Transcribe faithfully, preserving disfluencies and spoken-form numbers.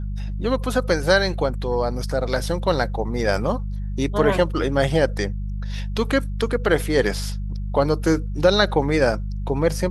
Yo me puse a pensar en cuanto a nuestra relación con la comida, ¿no? Y por Ujú. ejemplo, imagínate, ¿tú qué, tú qué prefieres? Cuando te dan la comida, ¿comer siempre